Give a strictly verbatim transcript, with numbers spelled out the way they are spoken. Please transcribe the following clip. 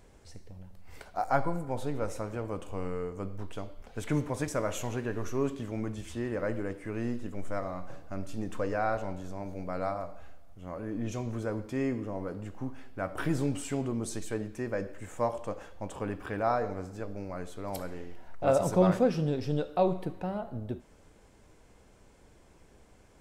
secteur-là. À, à quoi vous pensez que va servir votre, euh, votre bouquin? Est-ce que vous pensez que ça va changer quelque chose, qu'ils vont modifier les règles de la curie, qu'ils vont faire un, un petit nettoyage en disant bon bah là, genre, les gens que vous outez, ou genre bah, du coup la présomption d'homosexualité va être plus forte entre les prélats et on va se dire bon allez ceux-là on va les… On va euh, encore une fois, je ne, je ne oute pas de